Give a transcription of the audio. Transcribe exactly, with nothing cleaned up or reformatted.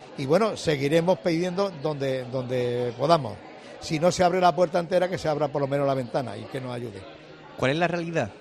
y bueno, seguiremos pidiendo donde, donde podamos. Si no se abre la puerta entera, que se abra por lo menos la ventana y que nos ayude. ¿Cuál es la realidad